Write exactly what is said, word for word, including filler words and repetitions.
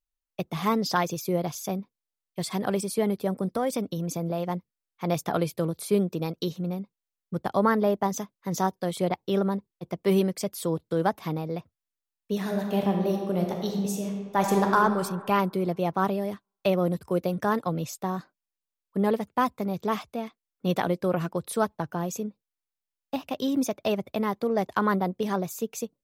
että hän saisi syödä sen. Jos hän olisi syönyt jonkun toisen ihmisen leivän, hänestä olisi tullut syntinen ihminen, mutta oman leipänsä hän saattoi syödä ilman, että pyhimykset suuttuivat hänelle. Pihalla kerran liikkuneita ihmisiä tai sillä aamuisin kääntyileviä varjoja ei voinut kuitenkaan omistaa. Kun ne olivat päättäneet lähteä, niitä oli turha kutsua takaisin. Ehkä ihmiset eivät enää tulleet Amandan pihalle siksi,